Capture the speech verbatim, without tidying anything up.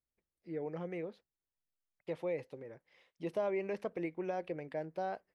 y a unos amigos. ¿Qué fue esto? Mira, yo estaba viendo esta película que me encanta,